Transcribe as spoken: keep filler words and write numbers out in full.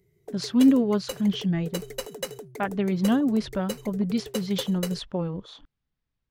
The swindle was consummated, but there is no whisper of the disposition of the spoils.